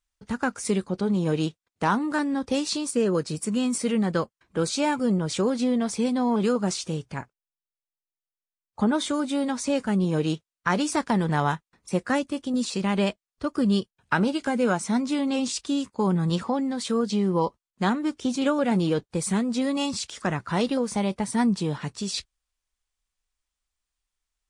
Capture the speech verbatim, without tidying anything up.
高くすることにより弾丸の低伸性を実現するなど、ロシア軍の小銃の性能を凌駕していた。この小銃の成果により、有坂の名は世界的に知られ、特にアメリカではさんじゅうねん式以降の日本の小銃を南部キジローラによってさんじゅうねん式から改良されたさんじゅうはち式